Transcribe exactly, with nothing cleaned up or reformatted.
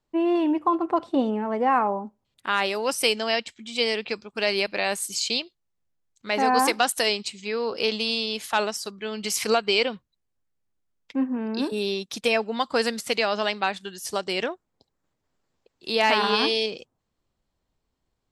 Sim, me conta um pouquinho, é legal? Ah, eu gostei. Não é o tipo de gênero que eu procuraria pra assistir, mas eu gostei Tá. bastante, viu? Ele fala sobre um desfiladeiro Uhum. e que tem alguma coisa misteriosa lá embaixo do desfiladeiro. E Tá. aí